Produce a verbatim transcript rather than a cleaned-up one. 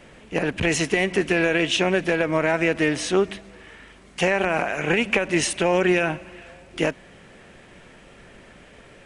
e al Presidente della Regione della Moravia del Sud, terra ricca di storia, di